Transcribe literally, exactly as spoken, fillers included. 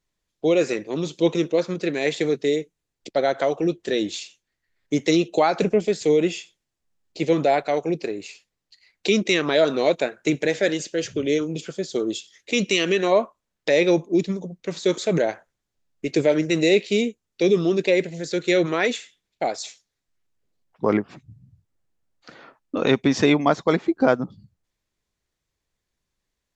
Por exemplo, vamos supor que no próximo trimestre eu vou ter que pagar cálculo três. E tem quatro professores que vão dar cálculo três. Quem tem a maior nota tem preferência para escolher um dos professores. Quem tem a menor, pega o último professor que sobrar. E tu vai me entender que todo mundo quer ir para o professor que é o mais fácil. Qualif... Eu pensei o mais qualificado.